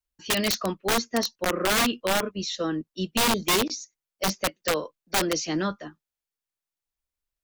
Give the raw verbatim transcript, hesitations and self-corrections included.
Canciones compuestas por Roy Orbison y Bill Dees, excepto donde se anota.